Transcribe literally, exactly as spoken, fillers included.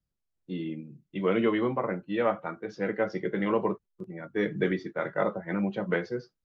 Y, y bueno, yo vivo en Barranquilla bastante cerca, así que he tenido la oportunidad de, de visitar Cartagena muchas veces.